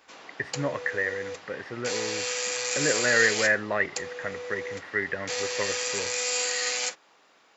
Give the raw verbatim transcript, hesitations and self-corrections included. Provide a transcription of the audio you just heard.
it's not a clearing, but it's a little a little area where light is kind of breaking through down to the forest floor.